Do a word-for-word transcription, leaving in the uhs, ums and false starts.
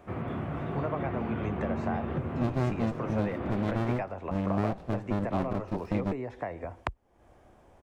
Una vegada avui l'interessat, si és procedent, practicades les proves, es dictarà la resolució que hi escaiga.